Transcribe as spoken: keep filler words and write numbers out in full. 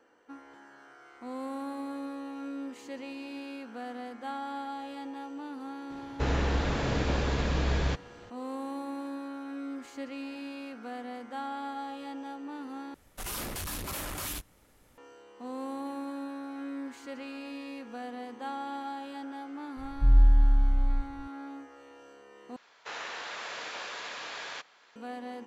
ओम श्री वरदाय नमः। ओम श्री वरदाय नमः। ओम श्री वरदाय नमः। वरदाय